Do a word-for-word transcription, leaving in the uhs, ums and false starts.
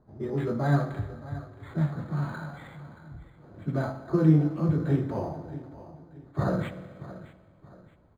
It was about sacrifice. It's about putting other people first.